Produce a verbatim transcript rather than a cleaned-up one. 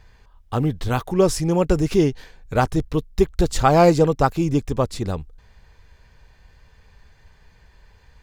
আমি ড্রাকুলা সিনেমাটা দেখে রাতে প্রত্যেকটা ছায়ায় যেন তাকেই দেখতে পাচ্ছিলাম।